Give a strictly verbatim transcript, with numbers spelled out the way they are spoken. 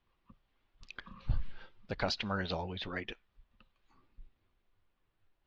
The customer is always right.